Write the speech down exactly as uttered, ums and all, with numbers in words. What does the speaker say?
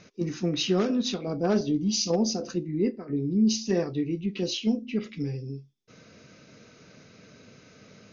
Il fonctionne sur la base de licences attribuées par le ministère de l'Éducation turkmène.